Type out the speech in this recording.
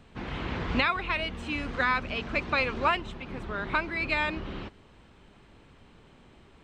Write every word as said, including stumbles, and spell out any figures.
Now we're headed to grab a quick bite of lunch because we're hungry again.